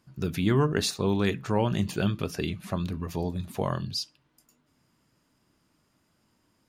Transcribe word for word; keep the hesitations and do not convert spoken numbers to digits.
The viewer is slowly drawn into empathy from the revolving forms.